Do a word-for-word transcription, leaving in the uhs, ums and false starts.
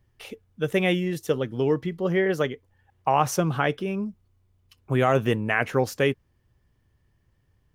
the thing I use to like lure people here is like awesome hiking. We are the natural state